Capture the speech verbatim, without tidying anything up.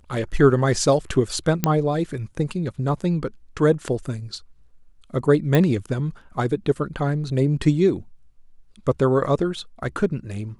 I appear to myself to have spent my life in thinking of nothing but dreadful things. A great many of them I've at different times named to you. But there were others I couldn't name.